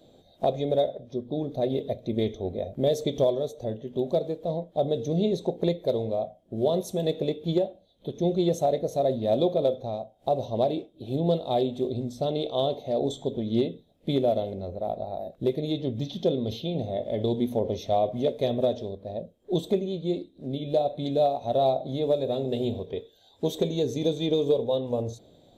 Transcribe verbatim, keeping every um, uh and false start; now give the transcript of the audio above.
अब ये मेरा जो टूल था ये एक्टिवेट हो गया है। मैं इसकी टॉलरेंस बत्तीस कर देता हूं। अब मैं जो ही इसको क्लिक करूंगा, वंस मैंने क्लिक किया तो चूंकि ये सारे का सारा येलो कलर था, अब हमारी ह्यूमन आई जो इंसानी आंख है उसको तो ये पीला रंग नजर आ रहा है। लेकिन ये जो डिजिटल मशीन है एडोबी फोटोशॉप या कैमरा जो होता है उसके लिए ये नीला, पीला, हरा ये वाले रंग नहीं होते। उसके लिए जीरो जीरोज और वन वंस